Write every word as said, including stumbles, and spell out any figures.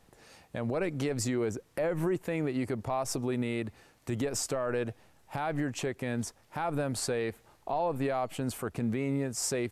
And what it gives you is everything that you could possibly need to get started, have your chickens, have them safe, all of the options for convenience, safety,